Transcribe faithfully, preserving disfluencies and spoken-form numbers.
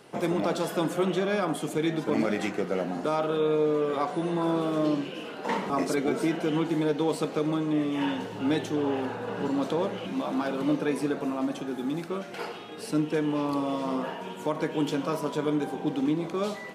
De mult această înfrângere, am suferit după mă ridic eu de la masă. Dar uh, acum uh, am pregătit în ultimele două săptămâni meciul următor, mai rămân trei zile până la meciul de duminică. Suntem uh, foarte concentrați la ce avem de făcut duminică.